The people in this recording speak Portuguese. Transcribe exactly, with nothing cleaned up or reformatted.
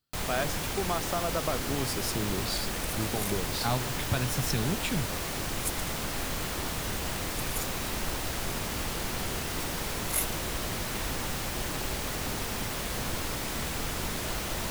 Parece tipo uma sala da bagunça, assim, dos, dos bombeiros. Algo que parece ser útil?